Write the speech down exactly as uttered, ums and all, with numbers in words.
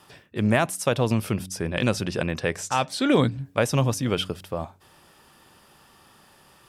Im März zweitausendfünfzehn, erinnerst du dich an den Text? Absolut. Weißt du noch, was die Überschrift war?